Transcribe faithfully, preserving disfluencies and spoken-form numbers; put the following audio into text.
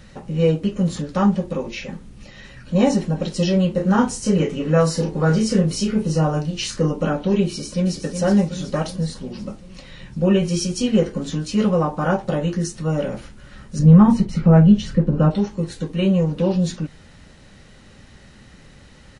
ви ай пи-консультант и прочее. Князев на протяжении пятнадцати лет являлся руководителем психофизиологической лаборатории в системе специальной государственной службы. Более десяти лет консультировал аппарат правительства эр эф, занимался психологической подготовкой к вступлению в должность